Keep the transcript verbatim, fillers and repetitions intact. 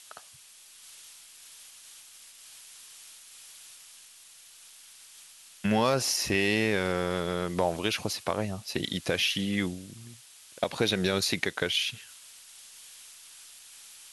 Moi, c'est... euh, bah, en vrai, je crois que c'est pareil, hein. C'est Itachi ou... Après, j'aime bien aussi Kakashi.